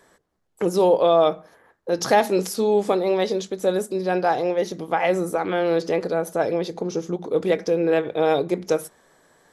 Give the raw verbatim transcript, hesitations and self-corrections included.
so äh, äh, Treffen zu von irgendwelchen Spezialisten, die dann da irgendwelche Beweise sammeln. Und ich denke, dass es da irgendwelche komischen Flugobjekte in der, äh, gibt. Das